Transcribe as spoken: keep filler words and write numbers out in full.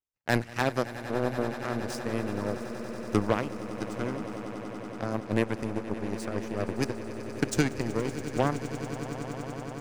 and have a formal understanding of the rate, the term, um, and everything that will be associated with it for two key reasons. One,